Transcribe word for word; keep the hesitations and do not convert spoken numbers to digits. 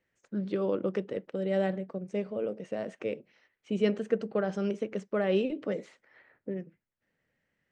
Yo lo que te podría dar de consejo, lo que sea, es que si sientes que tu corazón dice que es por ahí, pues, mm,